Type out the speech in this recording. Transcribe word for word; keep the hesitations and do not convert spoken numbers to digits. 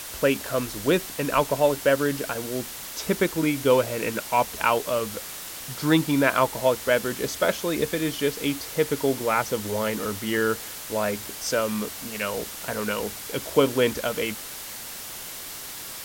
plate comes with an alcoholic beverage, I will typically go ahead and opt out of drinking that alcoholic beverage, especially if it is just a typical glass of wine or beer, like some, you know, I don't know, equivalent of a